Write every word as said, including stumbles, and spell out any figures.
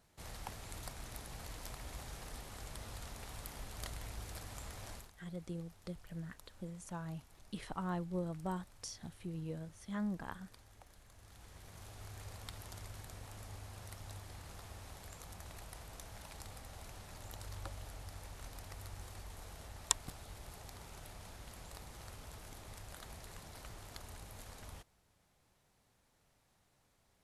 added the old diplomat with a sigh. If I were but a few years younger.